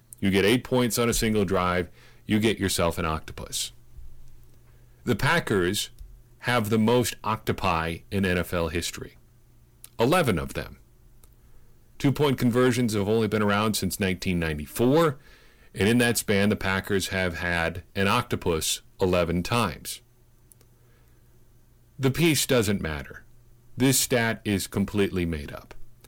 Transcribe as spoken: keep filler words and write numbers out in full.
You get eight points on a single drive, you get yourself an octopus. The Packers have the most octopi in N F L history. eleven of them. Two-point conversions have only been around since nineteen ninety-four, and in that span, the Packers have had an octopus eleven times. The piece doesn't matter. This stat is completely made up.